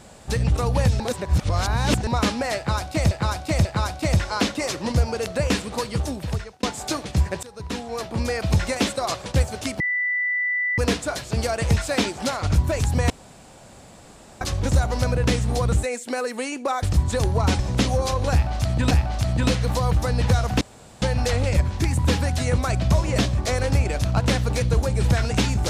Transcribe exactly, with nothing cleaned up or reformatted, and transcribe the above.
Didn't throw in my man, I can't, I can't, I can't, I can't remember the days we call you ooh for your butt stoop until the guru and premiere from Gangstar. Thanks for keeping in touch and y'all didn't change, nah, face man. Cause I remember the days we wore the same smelly Reeboks. Joe Watt, you all laugh, you laugh. You're looking for a friend that got a friend in here. Peace to Vicky and Mike, oh yeah, and Anita. I can't forget the Wiggins family either.